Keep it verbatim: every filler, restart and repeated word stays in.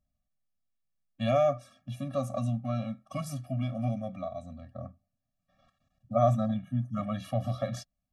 Ja, ich finde das, also, mein größtes Problem war immer Blasen, Digga. Blasen an den Füßen, wenn man nicht vorbereitet